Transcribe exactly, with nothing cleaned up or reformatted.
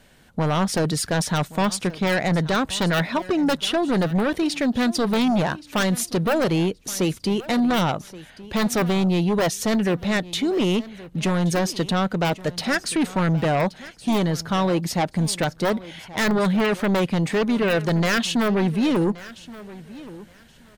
We'll also discuss how foster care and adoption are helping the children of northeastern Pennsylvania find stability, safety, and love. Pennsylvania U S Senator Pat Toomey joins us to talk about the tax reform bill he and his colleagues have constructed, and we'll hear from a contributor of the National Review